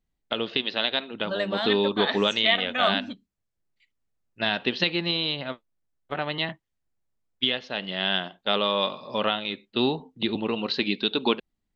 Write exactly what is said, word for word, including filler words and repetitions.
Kak Lutfi misalnya kan udah Boleh mau banget tuh dua puluhan nih ya kan. Nah, tipsnya gini, apa namanya? Biasanya kalau orang itu di umur-umur segitu tuh